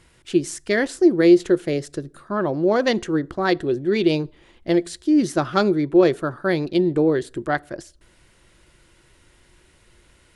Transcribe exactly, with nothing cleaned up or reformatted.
She scarcely raised her face to the colonel more than to reply to his greeting and excuse the hungry boy for hurrying indoors to breakfast.